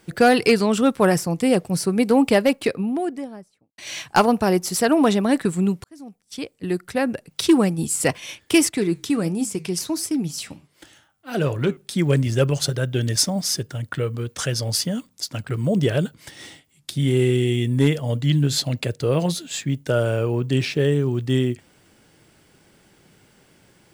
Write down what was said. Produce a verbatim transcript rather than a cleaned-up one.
L'alcool est dangereux pour la santé, à consommer donc avec modération. Avant de parler de ce salon, moi j'aimerais que vous nous présentiez le club Kiwanis. Qu'est-ce que le Kiwanis et quelles sont ses missions ? Alors, le Kiwanis, d'abord sa date de naissance, c'est un club très ancien, c'est un club mondial qui est né en mille neuf cent quatorze suite à, aux déchets, aux dé...